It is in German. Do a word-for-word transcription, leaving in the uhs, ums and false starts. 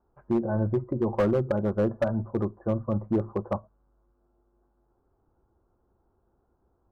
spielt eine wichtige Rolle bei der weltweiten Produktion von Tierfutter.